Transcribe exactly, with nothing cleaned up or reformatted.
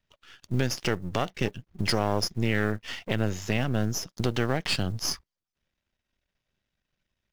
Mister Bucket draws near and examines the directions.